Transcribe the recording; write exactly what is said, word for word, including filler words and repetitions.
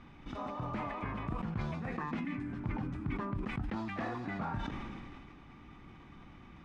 next to you, everybody.